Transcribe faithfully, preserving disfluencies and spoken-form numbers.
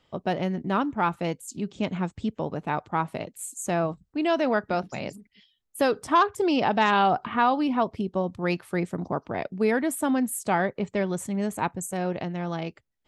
but in nonprofits, you can't have people without profits. So we know they work both ways. So talk to me about how we help people break free from corporate. Where does someone start if they're listening to this episode and they're like,